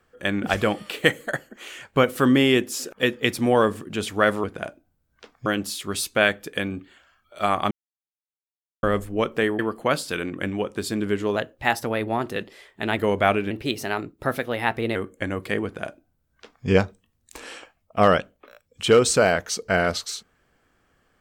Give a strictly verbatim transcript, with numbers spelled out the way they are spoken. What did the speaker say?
and I don't care. But for me, it's it, it's more of just reverence with that. Reverence, respect, and uh, I'm of what they requested and, and what this individual that passed away wanted. And I go about it in peace, and I'm perfectly happy and, and okay with that. Yeah. All right. Joe Sachs asks,